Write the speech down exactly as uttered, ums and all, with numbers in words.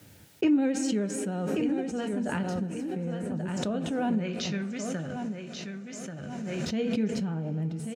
Immerse yourself in the pleasant atmosphere of the Stolterer Nature Reserve. Take your time and